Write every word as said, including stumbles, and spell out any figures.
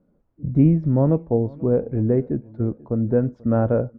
These monopoles were related to condensed matter.